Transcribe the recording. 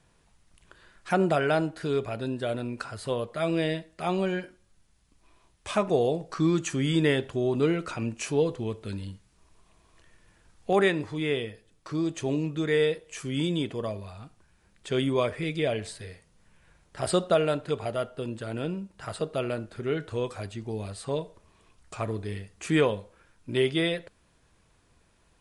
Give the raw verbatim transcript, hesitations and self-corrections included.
한 달란트 받은 자는 가서 땅에 땅을 파고 그 주인의 돈을 감추어 두었더니 오랜 후에 그 종들의 주인이 돌아와 저희와 회개할세 다섯 달란트 받았던 자는 다섯 달란트를 더 가지고 와서 가로되 주여 내게